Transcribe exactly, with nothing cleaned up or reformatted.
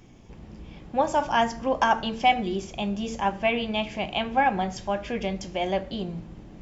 Most of us grew up in families and these are very natural environments for children to develop in